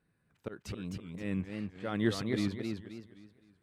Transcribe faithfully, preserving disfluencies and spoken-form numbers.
thirteen. And John, you're somebody's